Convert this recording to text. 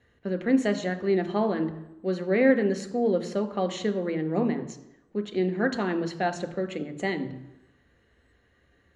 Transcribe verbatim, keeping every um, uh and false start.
For the Princess Jacqueline of Holland was reared in the school of so-called chivalry and romance, which in her time was fast approaching its end.